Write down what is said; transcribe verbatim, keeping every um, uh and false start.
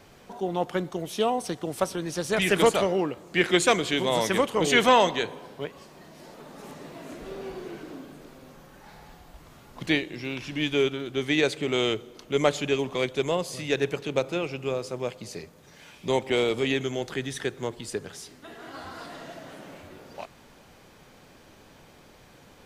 Qu'on en prenne conscience et qu'on fasse le nécessaire. C'est votre ça. rôle. Pire que ça, Monsieur Wang. C'est votre Monsieur rôle. Wang. Oui. Écoutez, je suis obligé de, de, de veiller à ce que le, le match se déroule correctement. S'il y a des perturbateurs, je dois savoir qui c'est. Donc, euh, veuillez me montrer discrètement qui c'est. Merci.